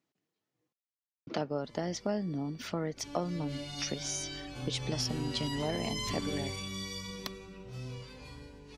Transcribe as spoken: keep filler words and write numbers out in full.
Punta Gorda is well known for its almond trees, which blossom in January and February.